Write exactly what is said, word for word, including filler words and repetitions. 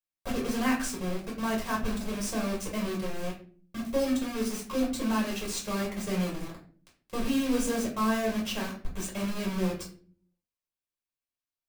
but it was an accident that might happen to themselves any day, and Thornton was as good to manage a strike as anyone, for he was as iron a chap as any in Wood.